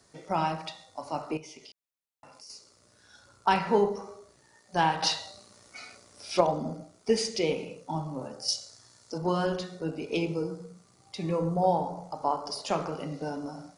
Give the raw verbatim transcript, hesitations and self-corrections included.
deprived of our basic rights. I hope that from this day onwards, the world will be able to know more about the struggle in Burma